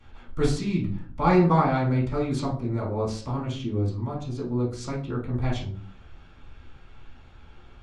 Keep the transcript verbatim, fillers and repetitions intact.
Proceed. By and by I may tell you something that will astonish you as much as it will excite your compassion.